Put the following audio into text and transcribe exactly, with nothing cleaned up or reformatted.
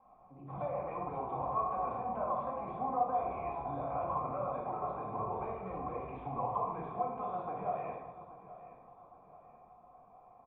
B M W Automotor te presenta los X uno Days, la gran jornada de pruebas del nuevo B M W X uno con descuentos especiales.